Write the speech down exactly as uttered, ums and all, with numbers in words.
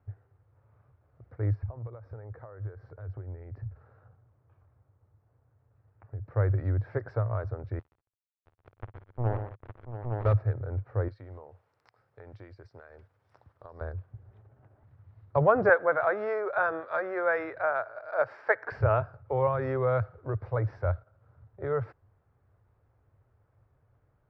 Please humble us and encourage us as we need. We pray that you would fix our eyes on Jesus, love him and praise you more. In Jesus' name, amen. I wonder whether, are you, um, are you a, uh, a fixer or are you a replacer? You're a